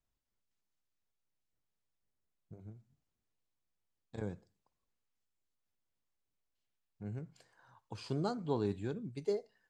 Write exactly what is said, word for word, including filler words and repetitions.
Hı hı. Evet. Hı hı. O şundan dolayı diyorum. Bir de